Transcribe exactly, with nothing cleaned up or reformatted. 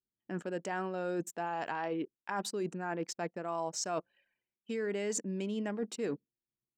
and for the downloads that I absolutely did not expect at all. So here it is, mini number two.